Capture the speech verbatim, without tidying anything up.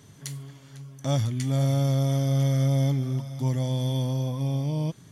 أهل القرى